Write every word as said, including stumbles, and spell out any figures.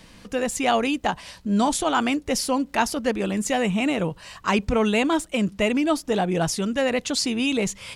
Te decía ahorita, no solamente son casos de violencia de género, hay problemas en términos de la violación de derechos civiles